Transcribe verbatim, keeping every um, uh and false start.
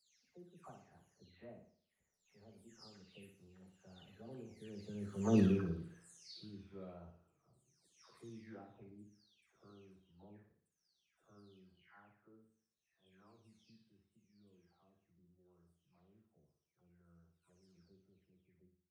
最快的，对不对？给他抵抗的配合，呃，然后呢，就是现在可能有人就是呃，please rapidly turns monk, turns actor, and now he teaches C E Os how to be more mindful when they're running the business, making